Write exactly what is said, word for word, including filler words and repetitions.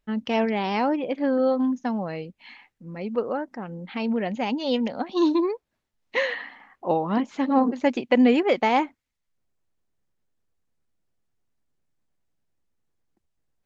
À, cao ráo dễ thương, xong rồi mấy bữa còn hay mua đánh sáng cho em nữa. Ủa sao sao chị tinh ý vậy ta?